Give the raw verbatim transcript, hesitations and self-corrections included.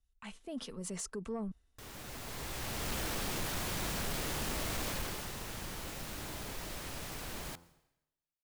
I think it was Escoblon.